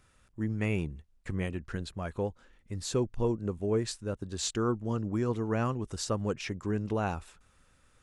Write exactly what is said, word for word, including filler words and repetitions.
"Remain," commanded Prince Michael, in so potent a voice that the disturbed one wheeled around with a somewhat chagrined laugh.